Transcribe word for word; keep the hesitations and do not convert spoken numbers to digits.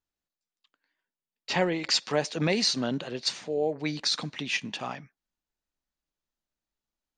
Terry expressed amazement at its four weeks completion time.